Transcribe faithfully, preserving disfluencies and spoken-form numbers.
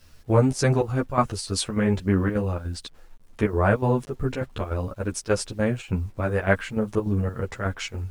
One single hypothesis remained to be realized: the arrival of the projectile at its destination by the action of the lunar attraction.